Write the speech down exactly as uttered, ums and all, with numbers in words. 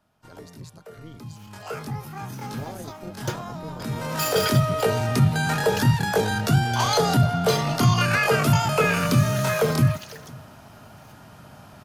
Kapitalistista kriisi.